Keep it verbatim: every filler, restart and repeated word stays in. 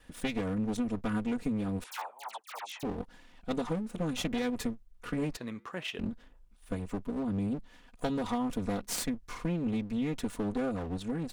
figure and was not a bad-looking young fellow, I'm pretty sure, and the hope that I should be able to create an impression, favourable, I mean, on the heart of that supremely beautiful girl was very